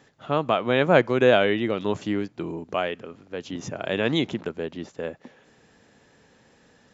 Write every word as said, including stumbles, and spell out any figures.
!huh! but whenever I go there I already got no feel to buy the veggies sia and I need to keep the veggies there